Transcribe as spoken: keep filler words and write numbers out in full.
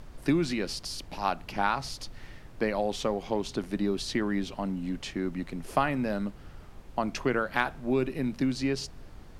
Enthusiasts podcast. They also host a video series on YouTube. You can find them on Twitter at Wood Enthusiast.